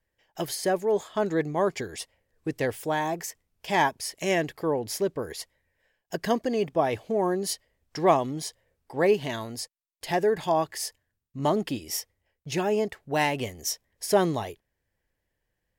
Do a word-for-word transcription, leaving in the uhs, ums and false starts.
of several hundred marchers with their flags, caps, and curled slippers, accompanied by horns, drums, greyhounds, tethered hawks, monkeys, giant wagons, sunlight.